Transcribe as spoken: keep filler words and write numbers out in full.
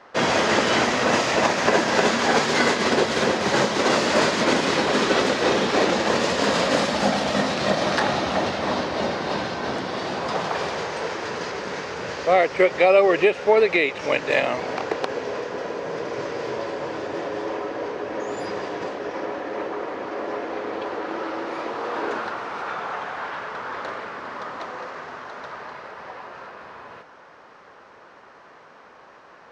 Fire truck got over just before the gates went down.